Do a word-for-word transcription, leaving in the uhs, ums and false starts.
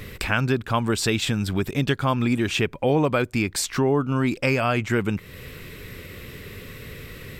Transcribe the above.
Candid conversations with Intercom leadership all about the extraordinary A I-driven